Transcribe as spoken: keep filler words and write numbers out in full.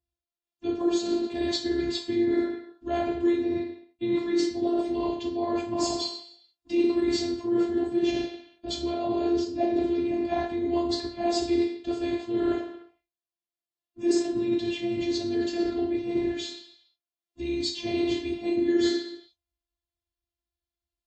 The person can experience fear, rapid breathing, increased blood flow to large muscles, decrease in peripheral vision, as well as negatively impacting one's capacity to think clearly. This can lead to changes in their typical behaviors. These changed behaviors